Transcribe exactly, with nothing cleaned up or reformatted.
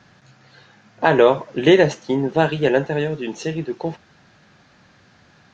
Alors l'élastine varie à l'intérieur d'une série de conformations.